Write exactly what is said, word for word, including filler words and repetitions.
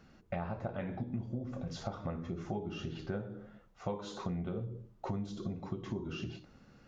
Er hatte einen guten Ruf als Fachmann für Vorgeschichte, Volkskunde, Kunst- und Kulturgeschichte.